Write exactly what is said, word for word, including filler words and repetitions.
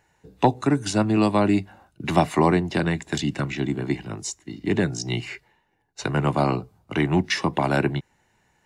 Pokrk zamilovali dva Florenťané, kteří tam žili ve vyhnanství. Jeden z nich se jmenoval Rinuccio Palermi